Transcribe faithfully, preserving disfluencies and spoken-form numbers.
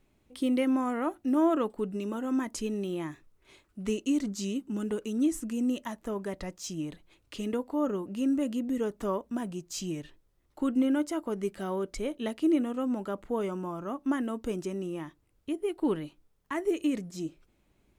Kinde moro, nooro kudni moro matin niya, "Dhi ir ji mondo inyisgi ni athoga tachier, kendo koro gin be gibiro tho ma gichier." Kudni nochako dhi kaote, lakini noromo gapuoyo moro ma nopenje niya, "Idhi kure?" "Adhi ir ji."